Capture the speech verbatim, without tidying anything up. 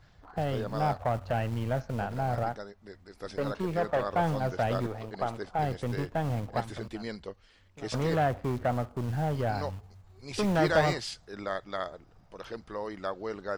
ให้น่าพอใจมีลักษณะน่ารักเป็นที่เข้าไปตั้งอาศัยอยู่แห่งความใคร่เป็นที่ตั้งแห่งความสัมพันธ์นี่แหละคือกามคุณห้าอย่างซึ่งในกามpor ejemplo hoy la huelga